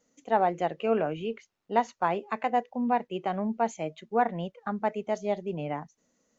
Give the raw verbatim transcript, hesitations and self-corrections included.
Amb els treballs arqueològics, l'espai ha quedat convertit en un passeig guarnit amb petites jardineres.